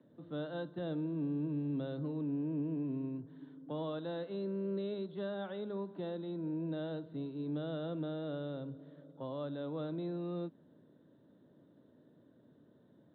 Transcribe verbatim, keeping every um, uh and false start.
فأتمهن قال إني جاعلك للناس إماما قال ومن